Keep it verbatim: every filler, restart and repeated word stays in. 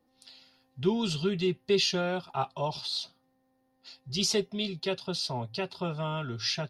douze rue des Pêcheurs à Ors, dix-sept mille quatre cent quatre-vingts Le Château